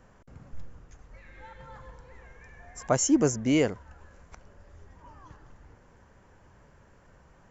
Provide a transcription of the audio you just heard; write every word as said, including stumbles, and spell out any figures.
спасибо сбер